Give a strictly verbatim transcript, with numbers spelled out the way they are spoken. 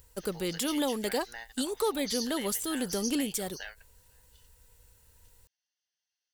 ఒక బెడ్రూమ్లో ఉండగా ఇంకో బెడ్రూమ్లో వస్తువులు దొంగిలించారు.